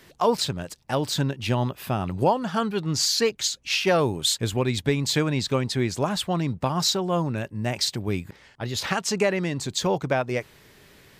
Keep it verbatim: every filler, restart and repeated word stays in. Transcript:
Ultimate Elton John fan. one hundred six shows is what he's been to, and he's going to his last one in Barcelona next week. I just had to get him in to talk about the